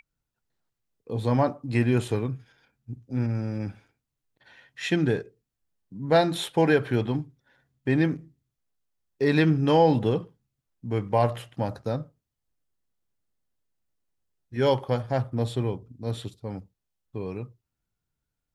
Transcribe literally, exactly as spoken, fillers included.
O zaman geliyor sorun. Hmm, Şimdi ben spor yapıyordum. Benim elim ne oldu? Böyle bar tutmaktan. Yok ha, ha nasıl oldu? Nasıl tamam. Doğru.